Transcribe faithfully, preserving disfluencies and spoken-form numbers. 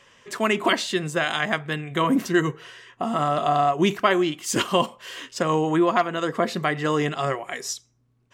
twenty questions that I have been going through uh, uh, week by week. So, so we will have another question by Jillian otherwise.